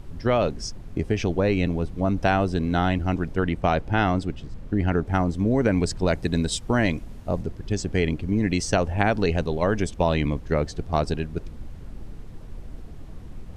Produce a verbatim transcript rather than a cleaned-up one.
drugs. The official weigh-in was one thousand nine hundred thirty-five pounds, which is three hundred pounds more than was collected in the spring. Of the participating communities, South Hadley had the largest volume of drugs deposited with